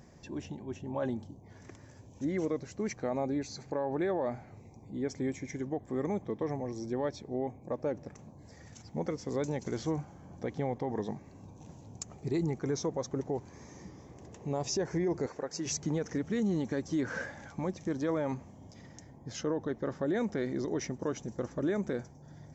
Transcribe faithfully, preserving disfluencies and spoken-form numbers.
очень-очень маленький. И вот эта штучка, она движется вправо-влево. Если ее чуть-чуть вбок повернуть, то тоже может задевать о протектор. Смотрится заднее колесо таким вот образом. Переднее колесо, поскольку на всех вилках практически нет креплений никаких, мы теперь делаем из широкой перфоленты, из очень прочной перфоленты,